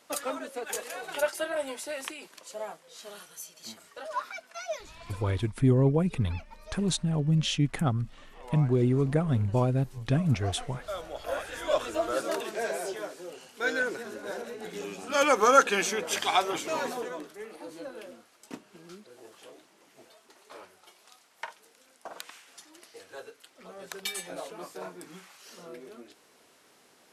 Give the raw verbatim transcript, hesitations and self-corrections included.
Waited for your awakening. Tell us now whence you come and where you are going by that dangerous way.